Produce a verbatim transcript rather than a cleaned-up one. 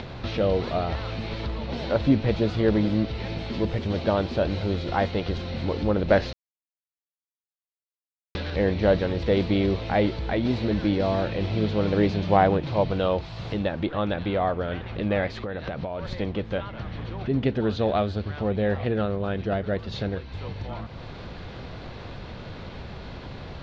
show uh, a few pitches here. We, we're pitching with Don Sutton, who's I think is one of the best. Aaron Judge on his debut. I, I used him in B R, and he was one of the reasons why I went twelve and oh in that B, on that B R run. In there, I squared up that ball. Just didn't get the didn't get the result I was looking for there. Hit it on the line drive right to center.